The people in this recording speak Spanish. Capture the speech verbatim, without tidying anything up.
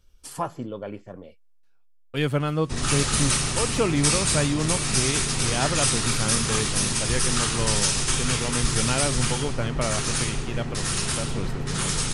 fácil localizarme. Oye, Fernando, de tus ocho libros hay uno que, que habla precisamente de eso. Me gustaría que nos, lo, que nos lo mencionaras un poco también para la gente que quiera profundizar sobre este tema.